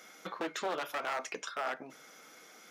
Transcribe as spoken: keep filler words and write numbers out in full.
Kulturreferat getragen.